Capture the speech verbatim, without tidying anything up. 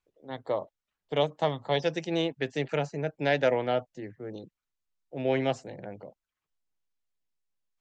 なんか、プラ多分会社的に別にプラスになってないだろうなっていう風に思いますね、なんか。